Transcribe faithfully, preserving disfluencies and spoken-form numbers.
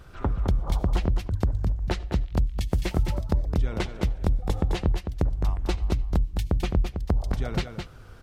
Jello. Jello.